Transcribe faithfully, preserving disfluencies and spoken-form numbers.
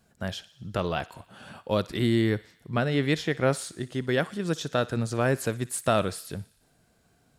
знаєш, далеко. От, і в мене є вірш якраз, який би я хотів зачитати, називається «Від старості».